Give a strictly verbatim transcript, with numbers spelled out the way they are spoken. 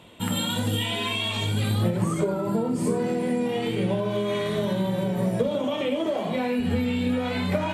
Es como un sueño. Todo más menudo. Y al fin lo alcanzo.